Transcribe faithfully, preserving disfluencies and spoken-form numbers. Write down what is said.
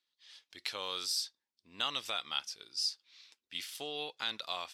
because none of that matters. Before and after